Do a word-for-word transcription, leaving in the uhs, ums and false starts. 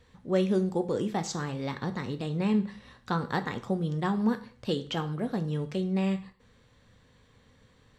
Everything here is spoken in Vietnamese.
Quê hương của bưởi và xoài là ở tại Đài Nam, còn ở tại khu miền Đông á, thì trồng rất là nhiều cây na.